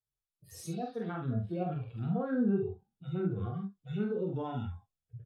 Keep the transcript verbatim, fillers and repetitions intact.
السمات العامة فيها منذ منذ منذ أوباما